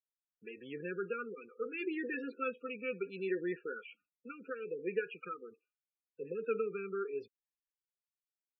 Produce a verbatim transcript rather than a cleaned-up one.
Maybe you've never done one. Or maybe your business plan's pretty good, but you need a refresh. No problem. We got you covered. The month of November is